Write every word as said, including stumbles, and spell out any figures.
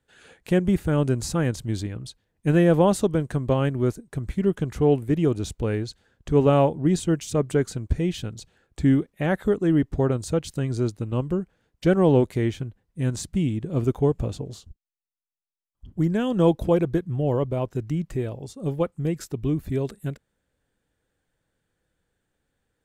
can be found in science museums, and they have also been combined with computer-controlled video displays to allow research subjects and patients to accurately report on such things as the number, general location, and speed of the corpuscles. We now know quite a bit more about the details of what makes the blue field and